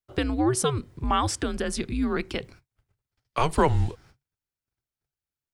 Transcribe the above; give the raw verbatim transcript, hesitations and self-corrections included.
And what were some milestones as you, you were a kid? I'm from